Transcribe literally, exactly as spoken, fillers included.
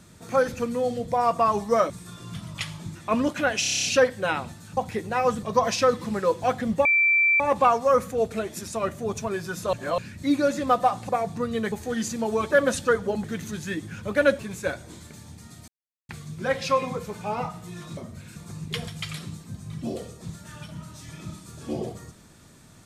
Opposed to a normal barbell row. I'm looking at shape now. Pocket, now I've got a show coming up. I can barbell row four plates aside, four twenties aside. Yeah. Ego's in my back about bringing it before you see my work. Demonstrate one good physique. I'm gonna concept. Leg shoulder width apart. Yeah. Four. Four.